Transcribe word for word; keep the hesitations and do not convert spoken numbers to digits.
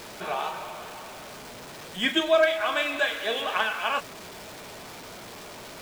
இதுவரை அமைந்த